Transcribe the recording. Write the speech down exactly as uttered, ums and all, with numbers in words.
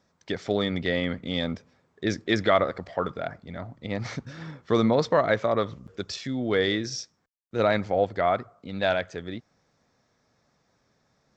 get fully in the game, and is is God like a part of that, you know? And for the most part, I thought of the two ways that I involve God in that activity.